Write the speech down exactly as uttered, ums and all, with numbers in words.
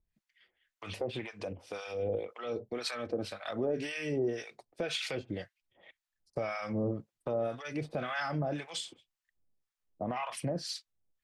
كنت فاشل جدا في أولى أولى ثانوي وتانية ثانوي. أبويا جه، كنت فاشل فاشل يعني. ف- فأبويا جه في ثانوية عامة قال لي بص، أنا أعرف ناس